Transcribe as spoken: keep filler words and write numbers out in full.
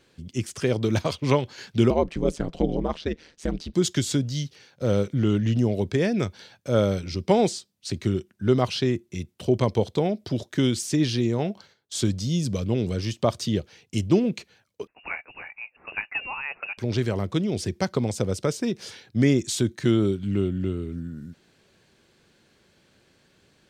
extraire de l'argent de l'Europe, tu vois, c'est un trop gros marché. C'est un petit peu ce que se dit euh, le, l'Union européenne, euh, je pense, c'est que le marché est trop important pour que ces géants se disent, bah non, on va juste partir. Et donc, plonger vers l'inconnu, on ne sait pas comment ça va se passer, mais ce que le... le